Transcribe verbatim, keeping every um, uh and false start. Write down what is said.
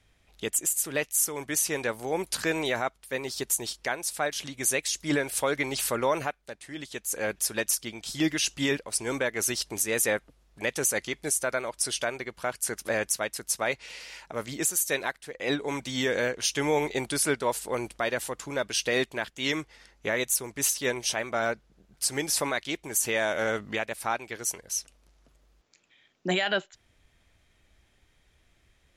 Jetzt ist zuletzt so ein bisschen der Wurm drin. Ihr habt, wenn ich jetzt nicht ganz falsch liege, sechs Spiele in Folge nicht verloren. Habt natürlich jetzt äh, zuletzt gegen Kiel gespielt. Aus Nürnberger Sicht ein sehr, sehr nettes Ergebnis da dann auch zustande gebracht, zu, äh, zwei zu zwei. Aber wie ist es denn aktuell um die äh, Stimmung in Düsseldorf und bei der Fortuna bestellt, nachdem ja jetzt so ein bisschen scheinbar, zumindest vom Ergebnis her, äh, ja der Faden gerissen ist? Naja, das